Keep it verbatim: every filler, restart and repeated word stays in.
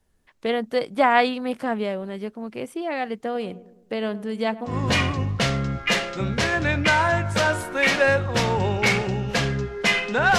Pero entonces ya ahí me cambia de una, yo como que sí, hágale todo bien. Pero entonces ya como, The many nights I stayed at home. No.